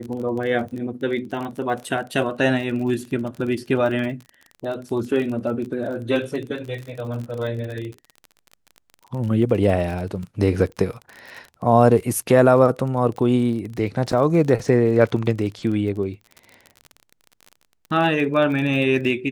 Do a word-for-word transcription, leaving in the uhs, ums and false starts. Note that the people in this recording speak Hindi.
गौरव भाई, आपने मतलब इतना मतलब अच्छा अच्छा बताया ना ये मूवीज के मतलब इसके बारे में। यार सोचो ही मत, अभी तो यार जल्द से जल्द देखने का मन कर रहा है मेरा ये। हम्म, ये बढ़िया है यार, तुम देख सकते हो। और इसके अलावा तुम और कोई देखना चाहोगे जैसे, या तुमने देखी हुई है कोई? हाँ, एक बार मैंने ये देखी